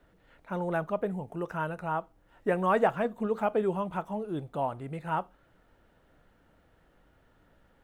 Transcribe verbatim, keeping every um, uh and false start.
ทางโรงแรมก็เป็นห่วงคุณลูกค้านะครับอย่างน้อยอยากให้คุณลูกค้าไปดูห้องพักห้องอื่นก่อนดีไหมครับ